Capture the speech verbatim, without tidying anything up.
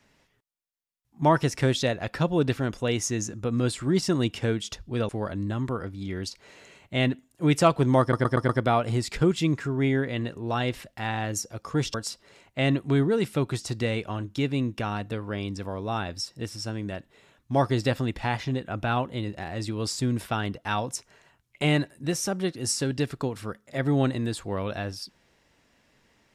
Mark has coached at a couple of different places, but most recently coached with for a number of years. And we talk with Mark about his coaching career and life as a Christian. And we really focus today on giving God the reins of our lives. This is something that Mark is definitely passionate about, and as you will soon find out. And this subject is so difficult for everyone in this world, as